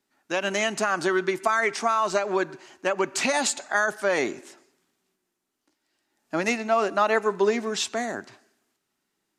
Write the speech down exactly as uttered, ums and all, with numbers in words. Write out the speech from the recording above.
that in the end times there would be fiery trials that would, that would test our faith. And we need to know that not every believer is spared.